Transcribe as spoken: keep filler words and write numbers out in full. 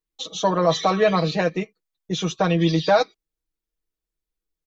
sobre l'estalvi energètic i sostenibilitat